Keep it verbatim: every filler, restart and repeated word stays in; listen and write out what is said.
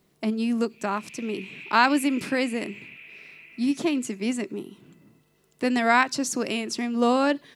and you looked after me. I was in prison. You came to visit me. Then the righteous will answer him, Lord,